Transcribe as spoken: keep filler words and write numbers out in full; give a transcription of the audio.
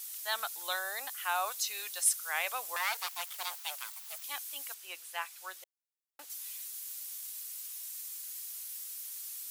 them learn how to describe a word that I couldn't think of. I can't think of the exact word.